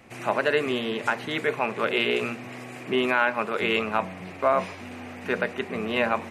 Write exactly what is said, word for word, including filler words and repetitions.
เขาก็จะได้มีอาชีพเป็นของตัวเองมีงานของตัวเองครับก็เศรษฐกิจอย่างนี้ครับ